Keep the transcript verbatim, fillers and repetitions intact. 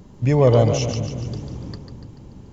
Бил раньше.